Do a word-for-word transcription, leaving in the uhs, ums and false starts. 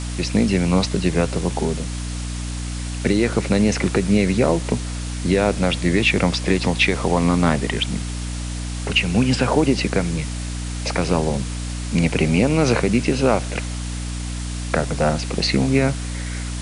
весны девяносто девятого года. Приехав на несколько дней в Ялту, я однажды вечером встретил Чехова на набережной. «Почему не заходите ко мне?» — сказал он. «Непременно заходите завтра». «Когда?» — спросил я.